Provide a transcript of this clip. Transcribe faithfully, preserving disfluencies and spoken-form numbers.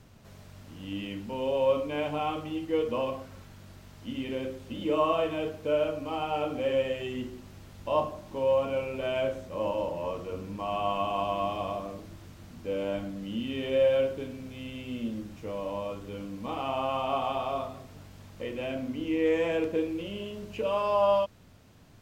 Ибо нехамигдах írt fiajnet mellé, akkor lesz az már. De miért nincs az már? De miért nincs az